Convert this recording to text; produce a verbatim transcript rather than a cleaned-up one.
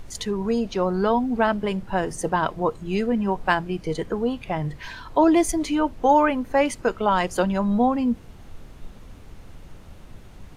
to read your long rambling posts about what you and your family did at the weekend, or listen to your boring Facebook lives on your morning